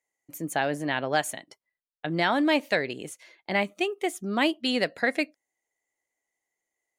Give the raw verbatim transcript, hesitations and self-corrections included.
since I was an adolescent. I'm now in my thirties, and I think this might be the perfect